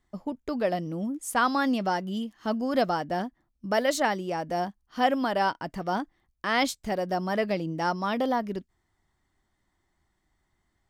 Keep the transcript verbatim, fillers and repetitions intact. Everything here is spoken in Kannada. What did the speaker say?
ಹುಟ್ಟುಗಳನ್ನು ಸಾಮಾನ್ಯವಾಗಿ ಹಗೂರವಾದ, ಬಲಶಾಲಿಯಾದ ಹರ್ ಮರ ಅಥವಾ ಆ್ಯಶ್ ಥರದ ಮರಗಳಿಂದ ಮಾಡಲಾಗಿರುತ್ತದೆ.